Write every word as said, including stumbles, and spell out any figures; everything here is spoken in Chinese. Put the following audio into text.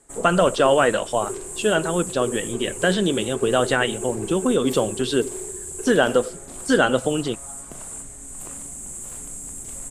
搬到郊外的话，虽然它会比较远一点，但是你每天回到家以后，你就会有一种就是自然的自然的风景。